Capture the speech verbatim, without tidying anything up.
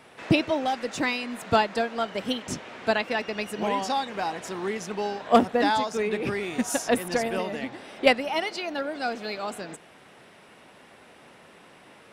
People love the trains, but don't love the heat. But I feel like that makes it what more... What are you talking about? It's a reasonable one thousand degrees in this building. Yeah, the energy in the room, though, is really awesome.